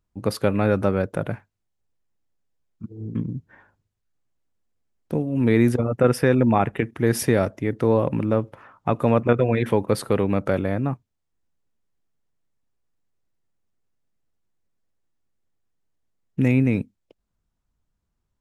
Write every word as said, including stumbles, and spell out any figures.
Focus करना ज़्यादा बेहतर है। हम्म, तो मेरी ज़्यादातर सेल मार्केट प्लेस से आती है, तो आ, मतलब आपका मतलब तो वहीं फोकस करूँ मैं पहले, है ना? नहीं नहीं।